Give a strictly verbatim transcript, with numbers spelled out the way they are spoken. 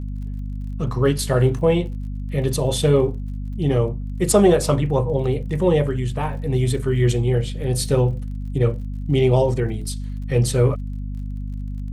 a great starting point. And it's also, you know, it's something that some people have only, they've only ever used that, and they use it for years and years, and it's still, you know, meeting all of their needs. And so